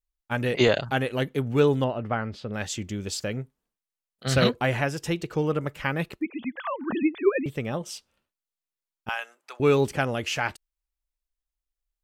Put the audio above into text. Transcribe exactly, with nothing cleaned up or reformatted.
and it yeah. and it like it will not advance unless you do this thing. Mm-hmm. So I hesitate to call it a mechanic because you can't really do anything else, and the world kind of like shatters.